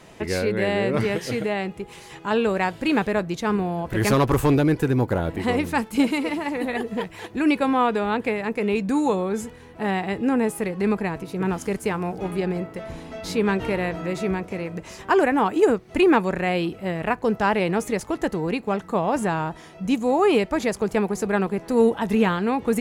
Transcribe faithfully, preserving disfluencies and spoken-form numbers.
Accidenti, accidenti. Allora, prima però diciamo... Perché, perché sono profondamente democratico. Eh, infatti, l'unico modo, anche, anche nei duos, eh, non essere democratici, ma no, scherziamo, ovviamente, ci mancherebbe, ci mancherebbe. Allora, no, io prima vorrei eh, raccontare ai nostri ascoltatori qualcosa di voi e poi ci ascoltiamo questo brano che tu, Adriano, così